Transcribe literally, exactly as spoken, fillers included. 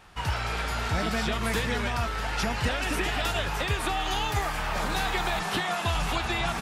Magomed Kirilov jumped down. He got it. It is all over. Magomed Kirilov with the